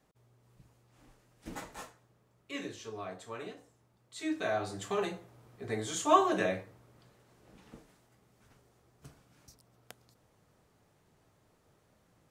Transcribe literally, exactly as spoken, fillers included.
It is July twentieth, two thousand twenty, and things are Swallow Day.